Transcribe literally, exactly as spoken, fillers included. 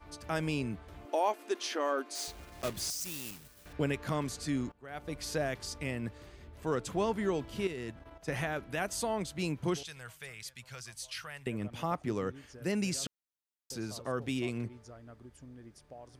I mean, off the charts obscene when it comes to graphic sex, and for a twelve-year-old kid to have that song's being pushed in their face because it's trending and popular, then these services are being